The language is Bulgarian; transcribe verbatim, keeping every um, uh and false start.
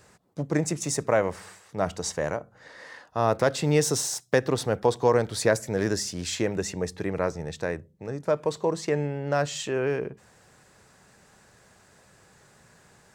по принцип си се прави в нашата сфера. А, това, че ние с Петро сме по-скоро ентусиасти, нали, да си шием, да си майсторим разни неща. Нали, това е по-скоро си е наш...